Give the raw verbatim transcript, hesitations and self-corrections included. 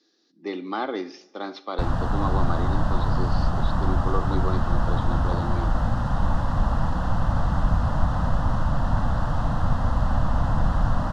del mar, es transparente como agua marina, entonces es, es- tiene un color muy bonito, me parece una playa muy,